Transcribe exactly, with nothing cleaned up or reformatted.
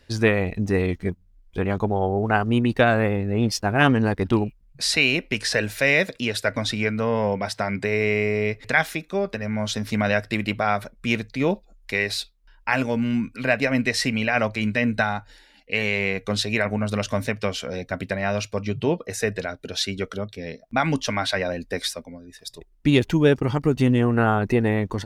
de, de que sería como una mímica de, de Instagram en la que tú... Sí, Pixel Fed, y está consiguiendo bastante tráfico. Tenemos encima de ActivityPub PeerTube, que es algo relativamente similar o que intenta eh, conseguir algunos de los conceptos eh, capitaneados por YouTube, etcétera. Pero sí, yo creo que va mucho más allá del texto, como dices tú. PeerTube, por ejemplo, tiene una tiene